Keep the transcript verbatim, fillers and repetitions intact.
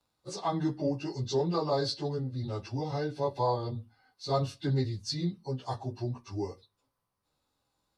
Angebote und Sonderleistungen wie Naturheilverfahren, sanfte Medizin und Akupunktur.